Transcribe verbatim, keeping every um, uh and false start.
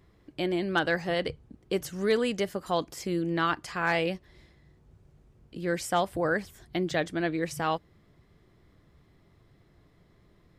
and in motherhood, it's really difficult to not tie your self-worth and judgment of yourself